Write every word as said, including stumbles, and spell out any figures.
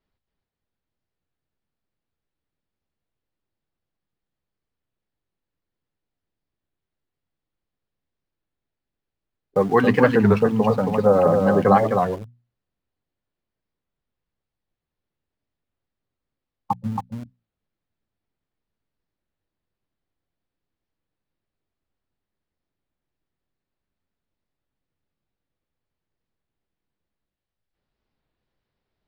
طب قول لي كده فيلم شفته مثلا كده أجنبي كده عجبك.